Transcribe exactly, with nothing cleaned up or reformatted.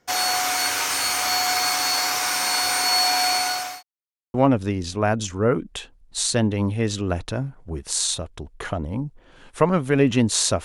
One of these lads wrote, sending his letter, with subtle cunning, from a village in Suffolk,